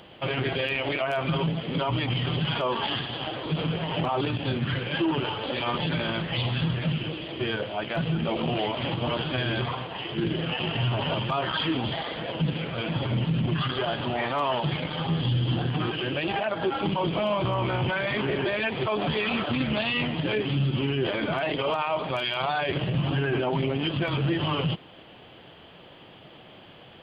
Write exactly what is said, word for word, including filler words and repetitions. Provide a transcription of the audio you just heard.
Every day, and we don't have no, you know what I mean? So, by listening to it, you know what I'm saying? Yeah, I got to know more, you know what I'm saying? About you and what you got going on. And man, you gotta put some more songs on there, man. Man, that's supposed to be easy, man. And I ain't gonna lie, I was like, alright. You know, when you tell the people.